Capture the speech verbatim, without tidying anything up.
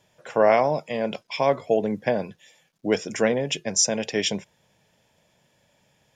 corral and hog holding pen, with drainage and sanitation.